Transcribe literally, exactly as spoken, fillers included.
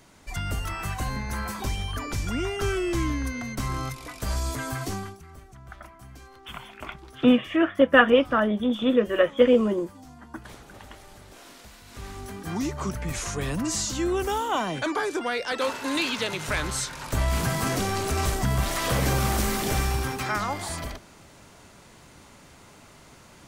Ils furent séparés par les vigiles de la cérémonie. We could be friends, you and I. And by the way, I don't need any friends. House?